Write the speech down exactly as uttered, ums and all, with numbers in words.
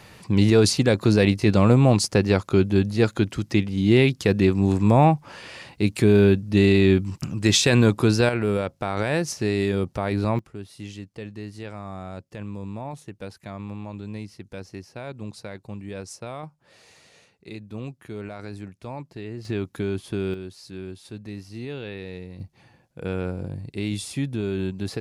Mais il y a aussi la causalité dans le monde, c'est-à-dire que de dire que tout est lié, qu'il y a des mouvements et que des, des chaînes causales apparaissent. Et euh, par exemple, si j'ai tel désir à tel moment, c'est parce qu'à un moment donné, il s'est passé ça, donc ça a conduit à ça. Et donc, euh, la résultante est que ce, ce, ce désir est, euh, est issu de, de cette